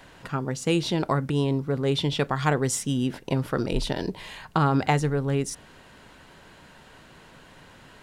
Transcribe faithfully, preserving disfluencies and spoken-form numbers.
conversation or be in relationship or how to receive information um, as it relates